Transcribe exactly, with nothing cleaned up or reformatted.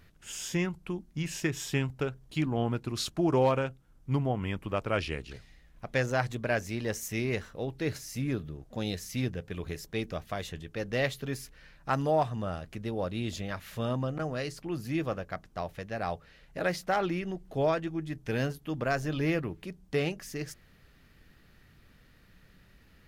cento e sessenta quilômetros por hora no momento da tragédia. Apesar de Brasília ser ou ter sido conhecida pelo respeito à faixa de pedestres, a norma que deu origem à fama não é exclusiva da capital federal. Ela está ali no Código de Trânsito Brasileiro, que tem que ser